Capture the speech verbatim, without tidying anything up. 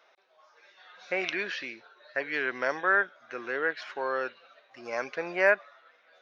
Hey Lucy, have you remembered the lyrics for the anthem yet?